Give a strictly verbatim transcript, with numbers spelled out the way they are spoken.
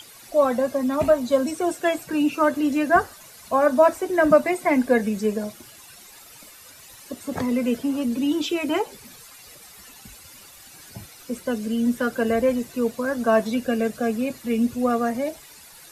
को ऑर्डर करना हो बस जल्दी से उसका स्क्रीनशॉट लीजिएगा और व्हाट्सएप नंबर पे सेंड कर दीजिएगा। सबसे पहले देखें ये ग्रीन शेड है, इसका ग्रीन सा कलर है जिसके ऊपर गाजरी कलर का ये प्रिंट हुआ हुआ है।